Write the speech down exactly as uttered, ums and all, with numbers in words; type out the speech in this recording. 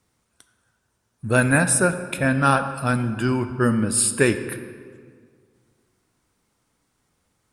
Vanessa cannot undo her mistake.